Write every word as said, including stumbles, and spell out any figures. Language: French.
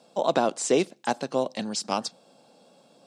about safe, ethical, and responsible